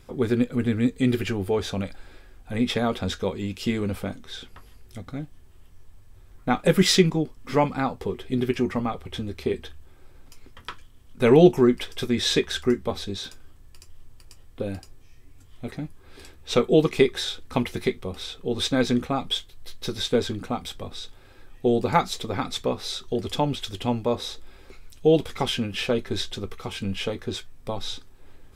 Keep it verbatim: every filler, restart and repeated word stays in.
with an, with an individual voice on it, and each out has got E Q and effects. Okay. Now every single drum output, individual drum output in the kit, they're all grouped to these six group buses there. Okay. So all the kicks come to the kick bus, all the snares and claps to the snares and claps bus, all the hats to the hats bus, all the toms to the tom bus, all the percussion and shakers to the percussion and shakers bus,